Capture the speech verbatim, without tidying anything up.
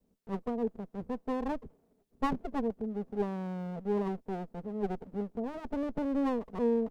Eta zazpi horrek partik egiten duzula duela uste ez, zen dut, bultzada bat ematen du